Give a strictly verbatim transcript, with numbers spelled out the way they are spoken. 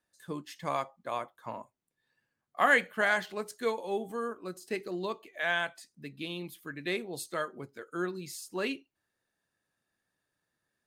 coach talk dot com. All right, Crash, let's go over. Let's take a look at the games for today. We'll start with the early slate.